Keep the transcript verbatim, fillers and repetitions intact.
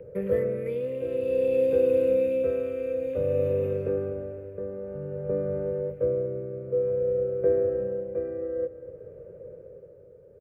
വന്നേ